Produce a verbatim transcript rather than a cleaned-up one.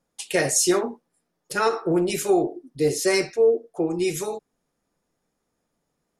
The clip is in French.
tant au niveau des impôts qu'au niveau